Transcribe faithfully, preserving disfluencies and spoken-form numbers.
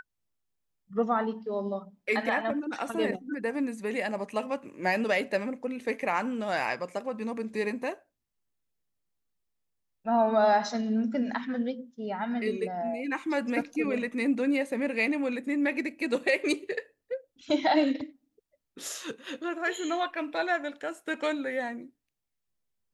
برافو عليكي والله. انت انا عارفه انا ما ان انا كنتش اصلا حاجبها. الفيلم ده بالنسبه لي انا بتلخبط، مع انه بعيد تماما كل الفكره عنه، بتلخبط بينه وبين طير انت. ما هو عشان ممكن احمد مكي عامل آه، الاتنين احمد شخصيات مكي، كلهم. والاتنين دنيا سمير غانم، والاتنين ماجد الكدواني. أيوة. هتحس ان هو كان طالع بالكاست كله يعني.